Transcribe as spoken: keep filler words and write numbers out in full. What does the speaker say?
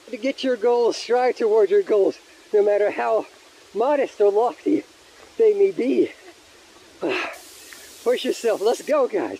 To get your goals, strive towards your goals, no matter how modest or lofty they may be. Push yourself. Let's go, guys.